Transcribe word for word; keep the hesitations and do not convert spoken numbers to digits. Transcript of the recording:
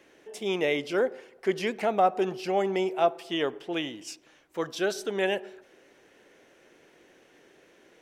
Teenager, could you come up and join me up here, please, for just a minute?